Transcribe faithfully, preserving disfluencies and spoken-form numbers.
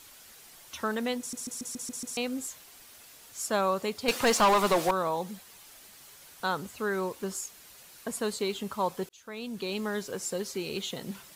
tournaments games. So they take place all over the world um, through this association called the Train Gamers Association.